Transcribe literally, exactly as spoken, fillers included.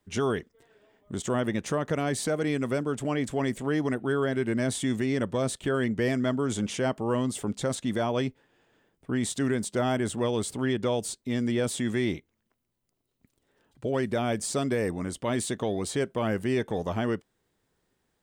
jury. He was driving a truck on I seventy in November twenty twenty-three when it rear-ended an S U V and a bus carrying band members and chaperones from Tusky Valley. Three students died as well as three adults in the S U V. A boy died Sunday when his bicycle was hit by a vehicle. The highway